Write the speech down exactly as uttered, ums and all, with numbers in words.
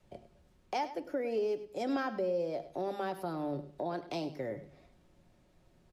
at the crib, in my bed, on my phone, on Anchor.